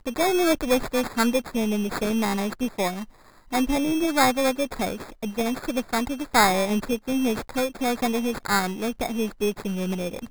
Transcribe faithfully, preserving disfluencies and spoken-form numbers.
Again the wicked whiskers hummed a tune in the same manner as before, and pending the arrival of the toast, advanced to the front of the fire, and keeping his coat tails under his arm, looked at his boots and ruminated.